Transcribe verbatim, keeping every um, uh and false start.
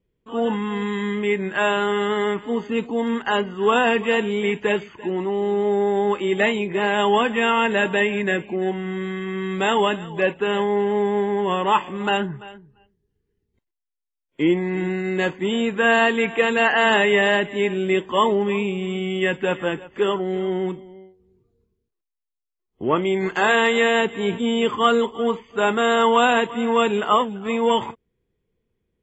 من أنفسكم أزواجا لتسكنوا إليها وجعل بينكم مودة ورحمة إن في ذلك لآيات لقوم يتفكرون ومن آياته خلق السماوات والأرض واختلاف